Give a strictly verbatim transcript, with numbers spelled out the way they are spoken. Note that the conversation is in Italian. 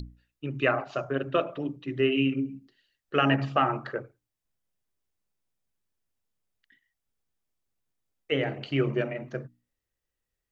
in piazza, aperto a tutti, dei Planet Funk. E anch'io ovviamente